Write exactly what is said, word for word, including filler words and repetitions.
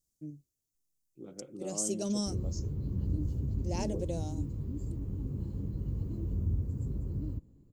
Mm. Las, Pero las hay así muchas como, farmacias. claro, Igual. pero